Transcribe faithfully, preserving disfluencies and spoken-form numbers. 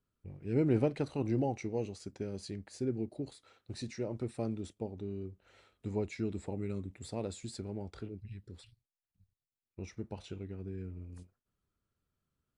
Il y a même les vingt-quatre heures du Mans, tu vois, genre c'était euh, c'est une célèbre course. Donc si tu es un peu fan de sport, de, de voiture, de Formule un, de tout ça, la Suisse c'est vraiment un très bon pays pour ça. Donc, je peux partir regarder. euh,